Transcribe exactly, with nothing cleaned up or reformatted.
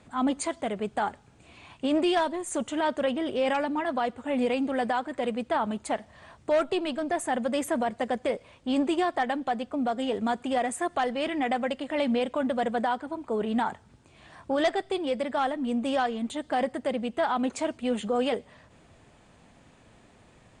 அமைச்சர் தெரிவித்தார். இந்தியாவில் சுற்றுலாத்துறையில் ஏராளமான வாய்ப்புகள் நிறைந்துள்ளதாக தெரிவித்த அமைச்சர், போட்டி மிகுந்த சர்வதேச வர்த்தகத்தில் இந்தியா தடம் பதிக்கும் வகையில் மத்திய அரசு பல்வேறு நடவடிக்கைகளை மேற்கொண்டு வருவதாகவும் கூறினார். உலகத்தின் எதிர்காலம் இந்தியா என்று கருத்து தெரிவித்த அமைச்சர் பியூஷ் கோயல்,